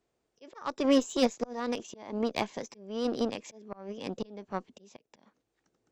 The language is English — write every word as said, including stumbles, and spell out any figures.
Even Optimists see a slowdown next year amid efforts to rein in excess borrowing and tame the property sector.